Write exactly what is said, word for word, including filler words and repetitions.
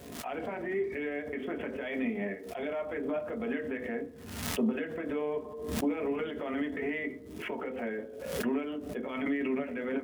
आरिफा जी, इसमें सच्चाई नहीं है। अगर आप इस बात का बजट देखें तो बजट पे जो पूरा रूरल इकोनॉमी पे ही फोकस है, रूरल इकोनॉमी, रूरल डेवलपमेंट